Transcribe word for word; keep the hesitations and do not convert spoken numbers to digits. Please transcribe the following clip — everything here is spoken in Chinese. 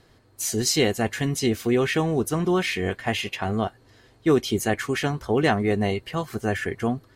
雌蟹在春季浮游生物增多时开始产卵，幼体在出生头两月内漂浮在水中，